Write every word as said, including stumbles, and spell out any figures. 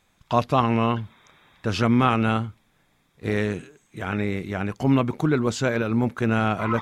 قاطعنا، تجمعنا، يعني يعني قمنا بكل الوسائل الممكنة التي